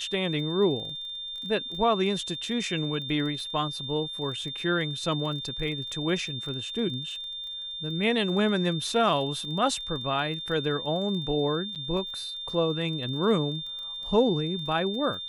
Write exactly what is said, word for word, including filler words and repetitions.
standing rule that while the institution would be responsible for securing someone to pay the tuition for the students, the men and women themselves must provide for their own board, books, clothing, and room wholly by works.